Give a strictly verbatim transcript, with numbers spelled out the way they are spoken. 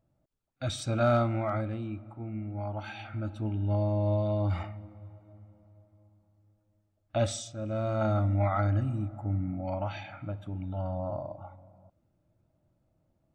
السلام عليكم ورحمة الله. السلام عليكم ورحمة الله.